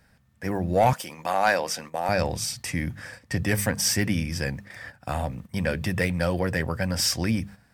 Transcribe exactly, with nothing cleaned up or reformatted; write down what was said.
They were walking miles and miles to to different cities, and um, you know, did they know where they were going to sleep?